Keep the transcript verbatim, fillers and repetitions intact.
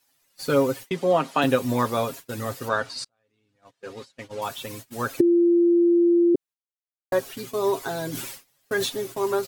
So if people want to find out more about the North River Arts Society, you know, if they're listening or watching, where can people, and first and foremost,